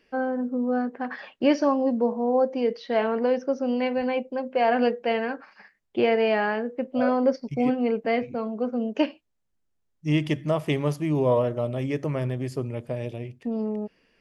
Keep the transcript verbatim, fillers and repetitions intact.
और हुआ था। ये सॉन्ग भी बहुत ही अच्छा है, मतलब इसको सुनने पे ना इतना प्यारा लगता है ना कि अरे यार कितना मतलब ये सुकून मिलता है इस सॉन्ग को सुन के। ये कितना फेमस भी हुआ हुआ है गाना, ये तो मैंने भी सुन रखा है, राइट। हम्म।